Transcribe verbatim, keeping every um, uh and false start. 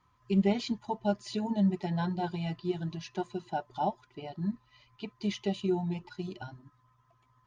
In welchen Proportionen miteinander reagierende Stoffe verbraucht werden, gibt die Stöchiometrie an.